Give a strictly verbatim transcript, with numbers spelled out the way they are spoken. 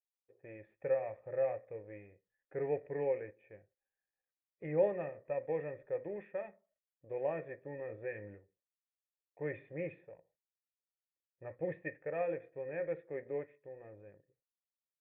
strah, ratovi, krvoproliće. I ona, ta božanska duša, dolazi tu na zemlju. Koji smisao? Napustiti kraljevstvo nebesko i doći tu na zemlju.